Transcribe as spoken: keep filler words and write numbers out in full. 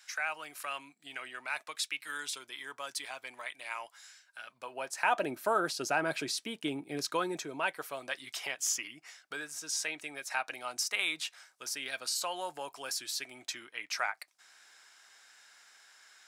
traveling from, you know, your MacBook speakers or the earbuds you have in right now. Uh, but what's happening first is I'm actually speaking and it's going into a microphone that you can't see, but it's the same thing that's happening on stage. Let's say you have a solo vocalist who's singing to a track.